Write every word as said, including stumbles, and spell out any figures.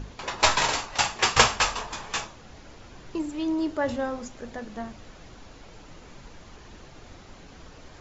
Извини, пожалуйста, тогда.